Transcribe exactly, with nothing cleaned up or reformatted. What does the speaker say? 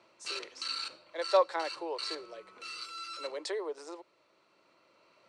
Serious. And it felt kind of cool too, like in the winter with this.